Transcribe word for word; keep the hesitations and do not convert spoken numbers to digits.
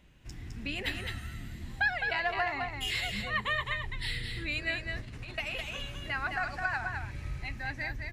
Vino. Ya lo puedes. Vino. Y la, y la más ocupada. Entonces,